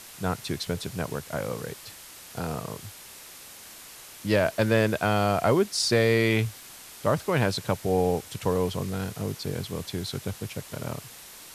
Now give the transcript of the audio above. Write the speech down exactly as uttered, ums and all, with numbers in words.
not too expensive network I O rate. Um, yeah, and then uh, I would say Darthcoin has a couple tutorials on that, I would say as well too, so definitely check that out.